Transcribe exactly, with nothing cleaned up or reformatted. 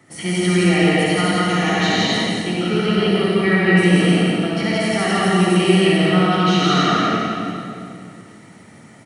History of its top attractions, including the Footwear Museum, a textiles museum, and a hockey shrine.